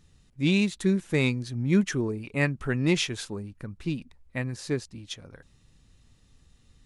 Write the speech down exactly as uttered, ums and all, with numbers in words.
These two things mutually and perniciously compete and assist each other.